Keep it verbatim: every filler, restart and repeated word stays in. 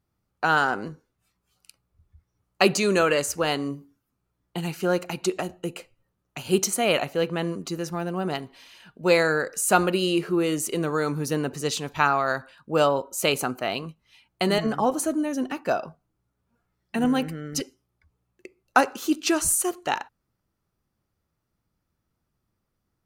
um, I do notice when, and I feel like I do, I, like, I hate to say it, I feel like men do this more than women, where somebody who is in the room, who's in the position of power, will say something, and then mm-hmm. all of a sudden there's an echo. And I'm mm-hmm. like, D- uh, he just said that.